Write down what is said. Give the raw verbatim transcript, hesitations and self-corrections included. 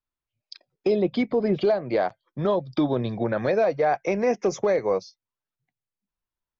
El equipo de Islandia no obtuvo ninguna medalla en estos Juegos.